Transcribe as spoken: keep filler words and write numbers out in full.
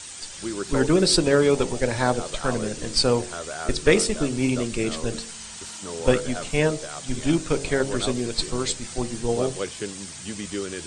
We were, we were doing a scenario that we're going to have at the tournament, and so it's basically meeting engagement, but you can you do put characters in units first before you roll. What shouldn't you be doing is